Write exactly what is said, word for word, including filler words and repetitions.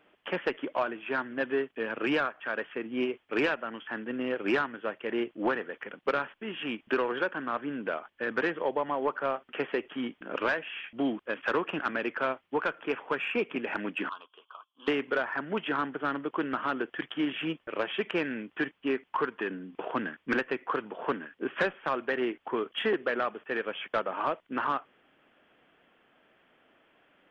keseki alijam nebe riya çareseriye, riya danusendine, riya müzakere were vekirin. Birastî dirojata navîn da Brez Obama weka keseki reş bû serokên Amerika weka kêfxweşiyekî li hemû cîhanê têkat. Lê bira hemû cîhan bizanin bikun niha li Tirkiye jî reşikên Tirkiye Kurdin bixwine, milletê Kurd bixwine. Sed sal berê ku çi bela bi serê reşika da hat, niha